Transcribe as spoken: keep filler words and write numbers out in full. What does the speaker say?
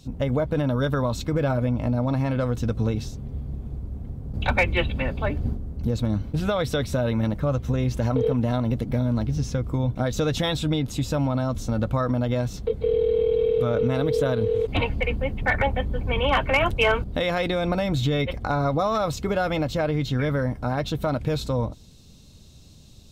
a weapon in a river while scuba diving, and I want to hand it over to the police. Okay, just a minute, please. Yes, ma'am. This is always so exciting, man, to call the police, to have them come down and get the gun. Like, it's just so cool. All right, so they transferred me to someone else in a department, I guess. But, man, I'm excited. Phoenix City Police Department, this is Minnie. How can I help you? Hey, how you doing? My name's Jake. Uh, while I was scuba diving in the Chattahoochee River, I actually found a pistol.